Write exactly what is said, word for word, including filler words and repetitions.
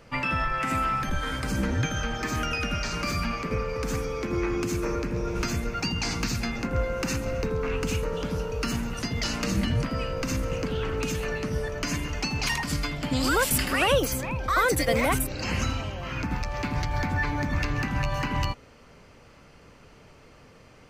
Looks great! On to the next...